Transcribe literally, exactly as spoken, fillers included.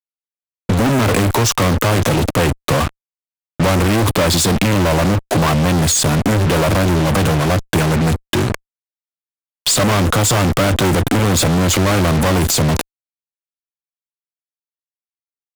Gunnar ei koskaan taitellut peittoa, vaan riuhtaisi sen illalla nukkumaan mennessään yhdellä rajulla vedolla lattialle myttyyn. Samaan kasaan päätyivät yleensä myös Lailan valitsemat